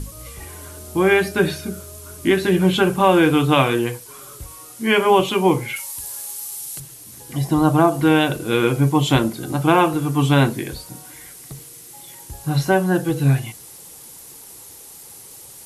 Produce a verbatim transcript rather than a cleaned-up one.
Bo jesteś... Jesteś wyczerpany totalnie. Nie wiem, o czym mówisz. Jestem naprawdę y, wypoczęty. Naprawdę wypoczęty jestem. Następne pytanie.